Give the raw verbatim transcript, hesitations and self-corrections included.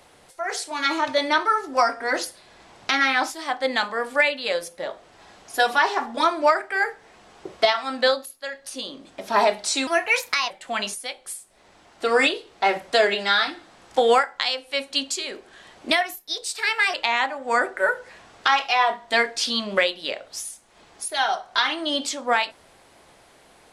First one, I have the number of workers, and I also have the number of radios built. So if I have one worker, that one builds thirteen. If I have two workers, I have twenty-six. Three, I have thirty-nine. Four, I have fifty-two. Notice each time I add a worker, I add thirteen radios. So I need to write